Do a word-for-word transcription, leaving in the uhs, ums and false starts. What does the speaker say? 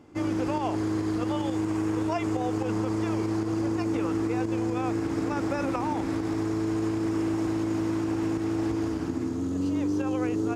fuse at all. The little the light bulb was the fuse. It was ridiculous. We had to uh, flat bed it home. If she accelerates